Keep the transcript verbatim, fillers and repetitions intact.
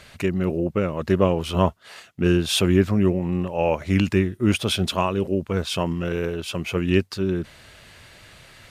gennem Europa, og det var jo så med Sovjetunionen og hele det øst- og centrale Europa, som, øh, som Sovjet øh,